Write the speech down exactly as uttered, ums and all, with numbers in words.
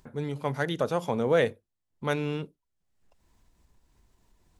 มันมีความภักดีต่อเจ้าของนะเว้ยมัน